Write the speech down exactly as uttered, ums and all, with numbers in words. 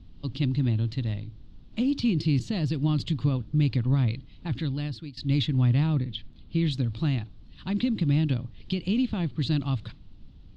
Kim Comando today. A T and T says it wants to, quote, make it right after last week's nationwide outage. Here's their plan. I'm Kim Comando. Get eighty-five percent off